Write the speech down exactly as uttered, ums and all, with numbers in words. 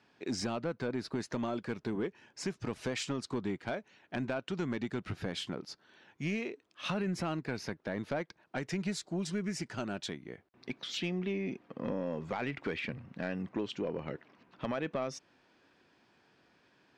ज्यादातर इसको इस्तेमाल करते हुए सिर्फ प्रोफेशनल्स को देखा है, and that to the medical professionals. ये हर इंसान कर सकता है। इनफैक्ट आई थिंक ये स्कूल्स में भी सिखाना चाहिए। Extremely valid question and close to our heart. हमारे पास